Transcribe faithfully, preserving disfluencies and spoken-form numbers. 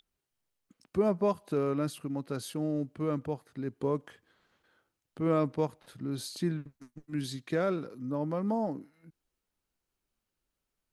Peu importe euh, l'instrumentation, peu importe l'époque, peu importe le style musical, normalement,